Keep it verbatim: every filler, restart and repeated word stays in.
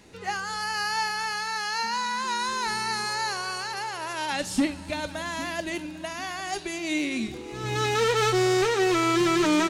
يا شيخ جمال النبي